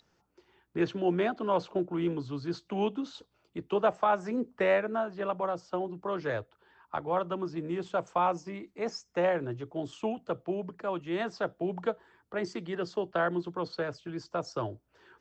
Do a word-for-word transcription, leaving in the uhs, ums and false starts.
Nesse momento, nós concluímos os estudos e toda a fase interna de elaboração do projeto. Agora damos início à fase externa de consulta pública, audiência pública, para em seguida soltarmos o processo de licitação.